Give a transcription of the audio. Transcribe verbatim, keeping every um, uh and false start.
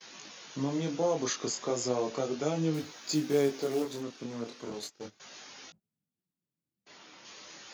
Но мне бабушка сказала, когда-нибудь тебя эта родина поймет просто.